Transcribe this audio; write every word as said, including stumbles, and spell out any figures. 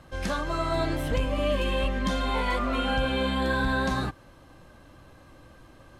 Come on, flyg med mir.